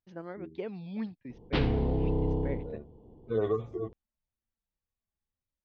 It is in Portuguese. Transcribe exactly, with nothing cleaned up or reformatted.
da Marvel que é muito esperta, muito esperta. É,